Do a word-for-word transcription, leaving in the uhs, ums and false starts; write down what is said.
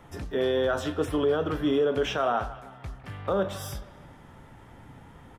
é, as dicas do Leandro Vieira, meu xará. Antes,